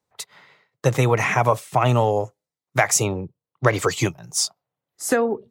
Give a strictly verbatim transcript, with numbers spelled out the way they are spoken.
that they would have a final vaccine ready for humans. So